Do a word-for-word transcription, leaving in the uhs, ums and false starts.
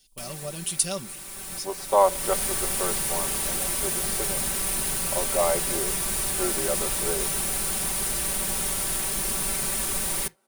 Well, why don't you tell me? We'll start just with the first one, and then through the second, I'll guide you through the other three.